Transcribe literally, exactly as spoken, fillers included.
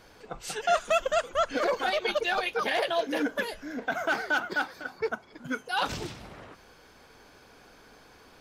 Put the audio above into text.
What are we doing, Ken? I'll do it! No!